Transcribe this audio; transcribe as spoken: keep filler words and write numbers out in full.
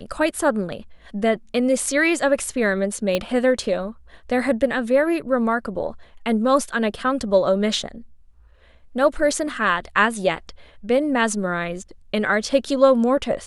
quite suddenly, that in this series of experiments made hitherto, there had been a very remarkable and most unaccountable omission. No person had, as yet, been mesmerized in articulo mortis